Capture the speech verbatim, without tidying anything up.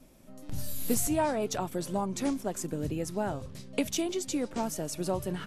The C R H offers long-term flexibility as well. If changes to your process result in